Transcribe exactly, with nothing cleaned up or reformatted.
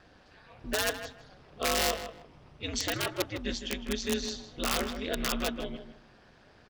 that uh, in Senapati district, which is largely a Naga domain,